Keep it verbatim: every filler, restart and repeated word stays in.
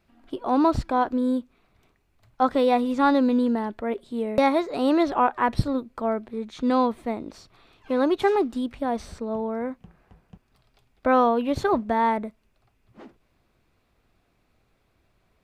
He almost got me. Okay, yeah, he's on the mini-map right here. Yeah, his aim is absolute garbage. No offense. Here, let me turn my D P I slower. Bro, you're so bad.